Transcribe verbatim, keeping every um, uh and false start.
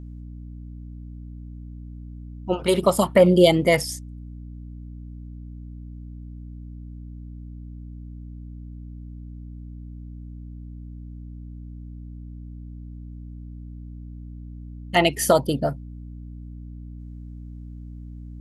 Cumplir cosas pendientes. Tan exóticos.